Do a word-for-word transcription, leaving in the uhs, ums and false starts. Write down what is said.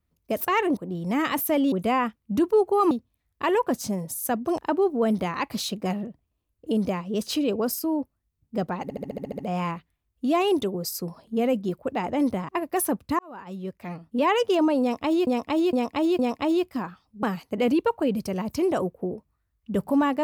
ga tsarin kuɗi na asali guda dubu goma a lokacin sabbin abubuwan da aka shigar, inda ya cire wasu gaba ɗaya, yayin da wasu ya rage kuɗaɗen da aka kasafta wa ayyukan. Ya rage manyan ayyukan ayyuka da ɗari bakwai da talatin da uku da kuma